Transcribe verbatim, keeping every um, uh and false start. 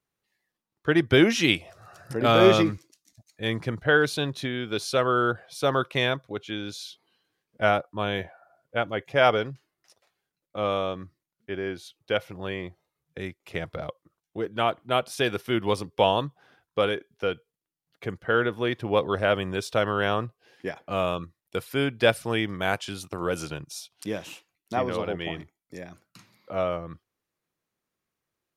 pretty bougie. Pretty bougie. Um, in comparison to the summer summer camp, which is at my at my cabin, um, it is definitely a camp out. Not not to say the food wasn't bomb, but it the comparatively to what we're having this time around, yeah, um, the food definitely matches the residents. Yes, that you was know what I mean. Point. Yeah. Um,